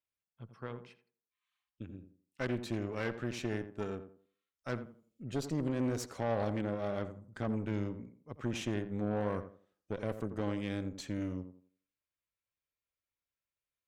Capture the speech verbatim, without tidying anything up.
approach. Mm-hmm. I do too. I appreciate the, I've just even in this call, I mean, I, I've come to appreciate more the effort going into